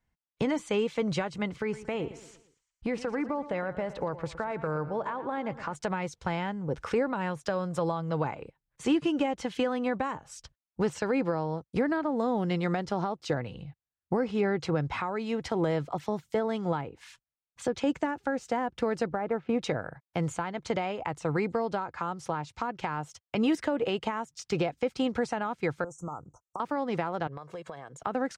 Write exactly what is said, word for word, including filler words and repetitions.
In a safe and judgment-free space, your Cerebral therapist or prescriber will outline a customized plan with clear milestones along the way, so you can get to feeling your best. With Cerebral, you're not alone in your mental health journey. We're here to empower you to live a fulfilling life. So take that first step towards a brighter future and sign up today at Cerebral.com slash podcast and use code ACAST to get fifteen percent off your first month. Offer only valid on monthly plans. Other exclusions